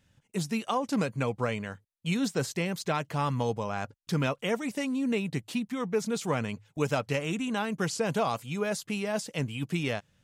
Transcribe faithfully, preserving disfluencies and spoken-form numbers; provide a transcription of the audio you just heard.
is the ultimate no-brainer. Use the Stamps dot com mobile app to mail everything you need to keep your business running with up to eighty-nine percent off U S P S and U P S.